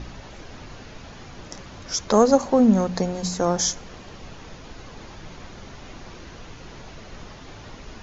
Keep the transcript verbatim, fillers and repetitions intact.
что за хуйню ты несешь